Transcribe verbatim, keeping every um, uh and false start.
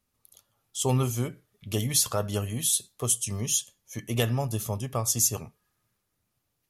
Son neveu, Gaius Rabirius Postumus, fut également défendu par Cicéron.